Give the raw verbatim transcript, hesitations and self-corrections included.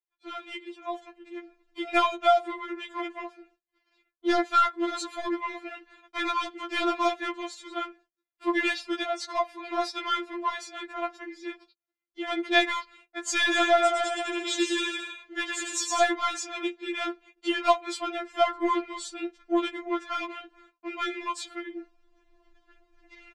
sondern jeglichen Auftrag gegeben. Genau dafür wurde Nicole entworfen. Ihr Tag wurde so vorgeworfen, eine Art moderner Mafia-Boss zu sein. Vor Gericht wird er als Kopf und Mastermind von Weißenheim charakterisiert. Ihren Kläger erzählt er mit diesen zwei Weißenheim-Mitgliedern, die Erlaubnis von dem Flak holen mussten, ohne Geburt haben, um einen Mord zu verüben.